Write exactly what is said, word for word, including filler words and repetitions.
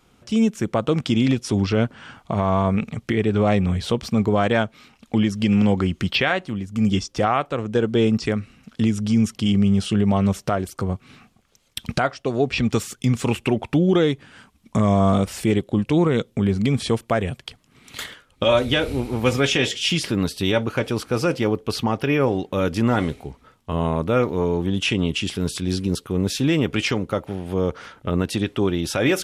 латиница, и потом кириллица уже э, перед войной. Собственно говоря, у Лезгин много и печати, у Лезгин есть театр в Дербенте, лезгинский имени Сулеймана Стальского. Так что, в общем-то, с инфраструктурой, э, в сфере культуры у Лезгин все в порядке. Я, возвращаясь к численности, я бы хотел сказать, я вот посмотрел динамику, да, увеличение численности лезгинского населения, причем как в, на территории Советского